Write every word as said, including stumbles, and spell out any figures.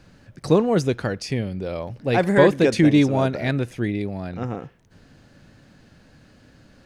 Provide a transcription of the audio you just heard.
Clone Wars the cartoon though, like both the two D one and the three D one. Uh-huh.